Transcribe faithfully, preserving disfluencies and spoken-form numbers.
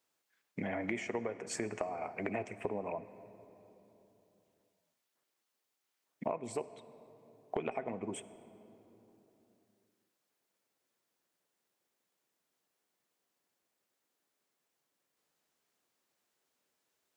ما يجيش ربع التأثير بتاع أجنحة الفورمولا واحد. اه بالظبط، كل حاجة مدروسة.